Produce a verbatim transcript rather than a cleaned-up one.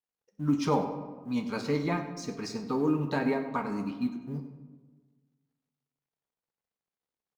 Luchó, mientras ella se presentó voluntaria para dirigir un